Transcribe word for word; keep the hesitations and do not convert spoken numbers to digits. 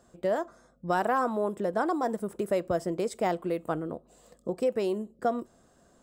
வர அமௌண்ட்டில் தான் நம்ம அந்த ஃபிஃப்டி ஃபைவ் பர்சன்டேஜ் கேல்குலேட் பண்ணணும். ஓகே, இப்போ இன்கம்